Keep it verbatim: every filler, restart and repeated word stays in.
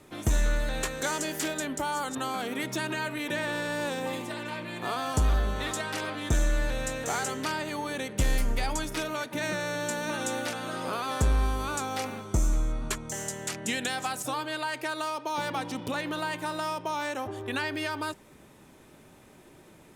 Got me feeling paranoid each and every day. Uh, Right, I'm out here with a gang, and we still okay. Uh, you never saw me like a little boy, but you play me like a little boy though. You night me on my